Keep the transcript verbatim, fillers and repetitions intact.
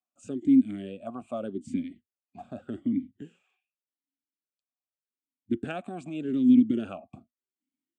something I ever thought I would say. The Packers needed a little bit of help.